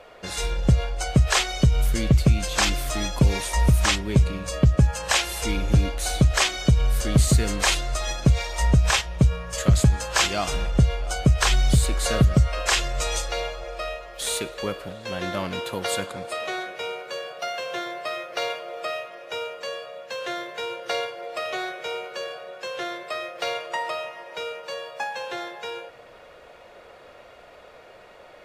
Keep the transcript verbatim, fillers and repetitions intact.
Free T G, free Ghost, free Wiggy, free Hoops, free Sims. Trust me, yeah. six seven. Sick weapon, man down in twelve seconds.